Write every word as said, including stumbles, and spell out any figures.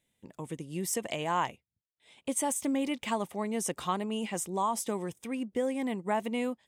over the use of A I. It's estimated California's economy has lost over three billion dollars in revenue